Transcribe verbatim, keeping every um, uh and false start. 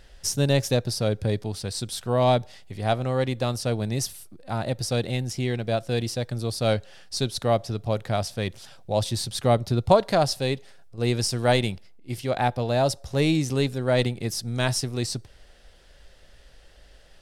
It's the next episode, people. So subscribe if you haven't already done so. When this uh, episode ends here in about thirty seconds or so, subscribe to the podcast feed. Whilst you're subscribing to the podcast feed, leave us a rating. If your app allows, please leave the rating. It's massively supportive.